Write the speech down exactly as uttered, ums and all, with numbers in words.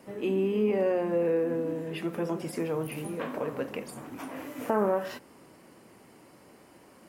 Et euh, je me présente ici aujourd'hui pour le podcast. Ça marche.